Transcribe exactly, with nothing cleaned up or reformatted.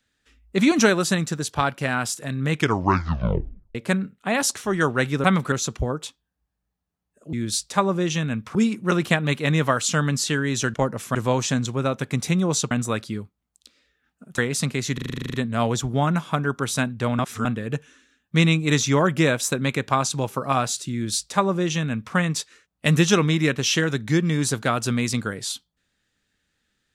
If you enjoy listening to this podcast and make it a regular, can I ask for your regular time of prayer support? We use television, and we really can't make any of our sermon series or devotions without the continual support of friends like you. Grace, in case you didn't know, is one hundred percent donor funded, meaning it is your gifts that make it possible for us to use television and print and digital media to share the good news of God's amazing grace.